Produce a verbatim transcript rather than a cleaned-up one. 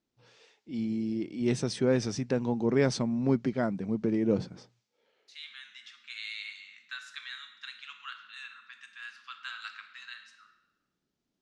Y, y esas ciudades así tan concurridas son muy picantes, muy peligrosas. Sí, me han dicho que estás caminando tranquilo por ahí y de repente te hace falta la cartera esa.